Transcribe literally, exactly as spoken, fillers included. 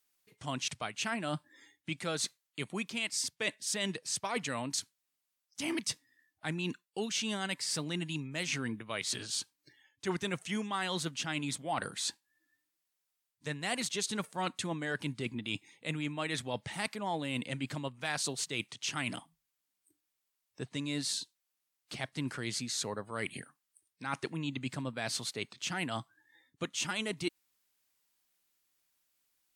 punched by China because if we can't sp- send spy drones, damn it, I mean oceanic salinity measuring devices to within a few miles of Chinese waters, then that is just an affront to American dignity, and we might as well pack it all in and become a vassal state to China. The thing is, Captain Crazy's sort of right here. Not that we need to become a vassal state to China, but China did